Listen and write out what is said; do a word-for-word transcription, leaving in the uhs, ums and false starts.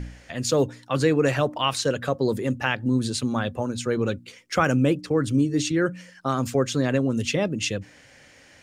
And so I was able to help offset a couple of impact moves that some of my opponents were able to try to make towards me this year. Uh, unfortunately, I didn't win the championship.